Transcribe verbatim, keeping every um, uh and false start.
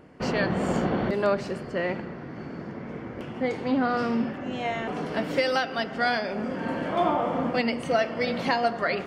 You're nauseous too. Take me home. Yeah. I feel like my drone when it's like recalibrated.